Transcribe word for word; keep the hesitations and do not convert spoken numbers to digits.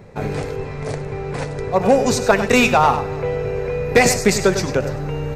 और वो उस कंट्री का बेस्ट पिस्टल शूटर था।